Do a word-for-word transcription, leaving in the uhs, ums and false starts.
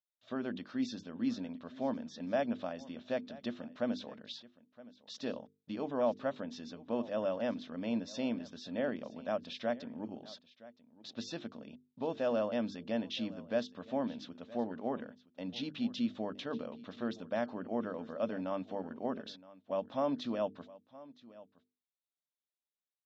further decreases the reasoning performance and magnifies the effect of different premise orders. Still, the overall preferences of both L L Ms remain the same as the scenario without distracting rules. Specifically, both L L Ms again achieve the best performance with the forward order, and G P T four Turbo prefers the backward order over other non-forward orders, while P O M two L prefers